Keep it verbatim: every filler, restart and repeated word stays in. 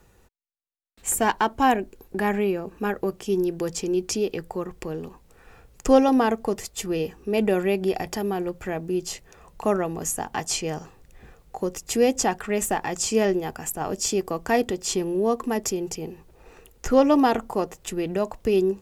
Sa apar gariyo mar okinyi boche nitie e kor polo. Thuolo mar koth chwe medore gi atamalo prabich koromo sa achiel. Koth chwe chakre sa achiel nyaka sa ochiko kaeto chieng' wuok matin tin. Thuolo mar koth chwe dok piny